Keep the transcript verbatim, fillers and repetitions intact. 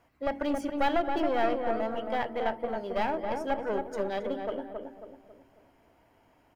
La principal actividad económica de la comunidad es la producción agrícola.